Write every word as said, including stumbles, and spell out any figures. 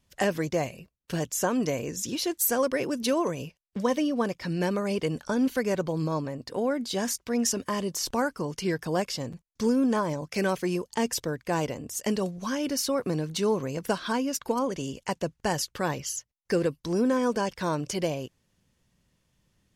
every day. But some days you should celebrate with jewelry. Whether you want to commemorate an unforgettable moment or just bring some added sparkle to your collection, Blue Nile can offer you expert guidance and a wide assortment of jewelry of the highest quality at the best price. Go to Blue Nile dot com today.